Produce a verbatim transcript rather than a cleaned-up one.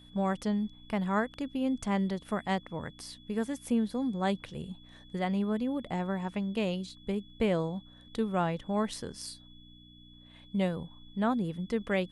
Morton can hardly be intended for Edwards, because it seems unlikely that anybody would ever have engaged Big Bill to ride horses. No, not even to break